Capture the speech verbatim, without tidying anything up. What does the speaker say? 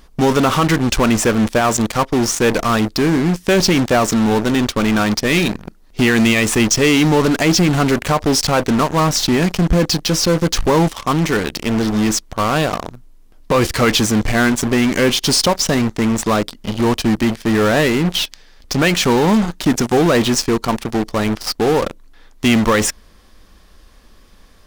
More than one hundred twenty-seven thousand couples said I do, thirteen thousand more than in twenty nineteen. Here in the A C T, more than eighteen hundred couples tied the knot last year compared to just over twelve hundred in the years prior. Both coaches and parents are being urged to stop saying things like, "You're too big for your age," to make sure kids of all ages feel comfortable playing sport. The Embrace